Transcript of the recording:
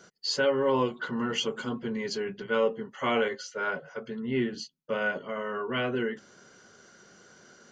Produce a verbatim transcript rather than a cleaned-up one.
Several commercial companies are developing products that have been used but are rather